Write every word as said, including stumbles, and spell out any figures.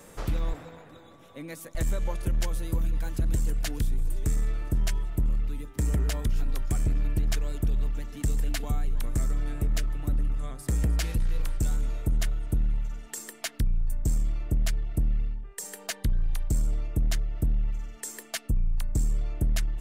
Yo, en ese F Buster Pose yo en cancha mister Pussy. Lo tuyo es puro lotion. Ando partiendo en Detroit, todos vestidos de guay. Bajaron el nivel como a Den Haas. Como quieres te los dan.